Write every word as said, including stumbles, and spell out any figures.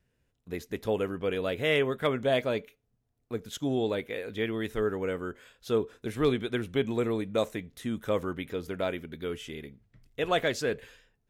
they they told everybody like, hey, we're coming back like like the school like January third or whatever. So there's really there's been literally nothing to cover because they're not even negotiating. And like I said,